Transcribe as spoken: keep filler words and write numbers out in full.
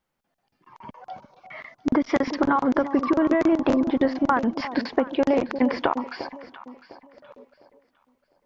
This is one of the peculiarly dangerous months to speculate in stocks.